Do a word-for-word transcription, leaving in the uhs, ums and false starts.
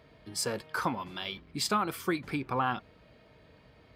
and said, "Come on mate, you're starting to freak people out."